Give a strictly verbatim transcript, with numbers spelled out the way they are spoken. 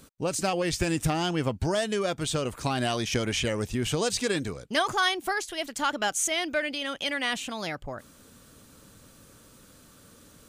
Let's not waste any time. We have a brand new episode of Klein Alley Show to share with you, so let's get into it. No, Klein, first we have to talk about San Bernardino International Airport.